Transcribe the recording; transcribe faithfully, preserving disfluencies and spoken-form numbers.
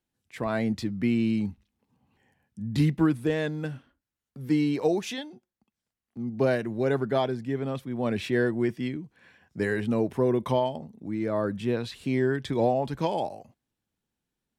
trying to be deeper than the ocean. But whatever God has given us, we want to share it with you. There is no protocol. We are just here to all to call.